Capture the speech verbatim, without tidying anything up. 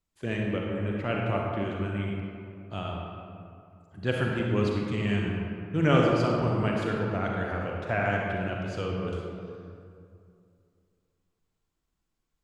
thing, but we're gonna try to talk to as many um, different people as we can. Who knows? At some point, we might circle back or have a tag to an episode with